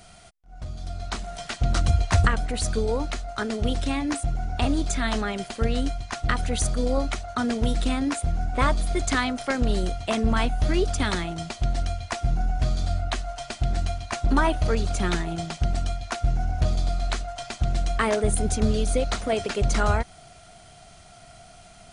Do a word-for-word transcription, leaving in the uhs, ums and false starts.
After school, on the weekends, anytime I'm free, after school, on the weekends, that's the time for me in my free time. My free time. I listen to music, play the guitar,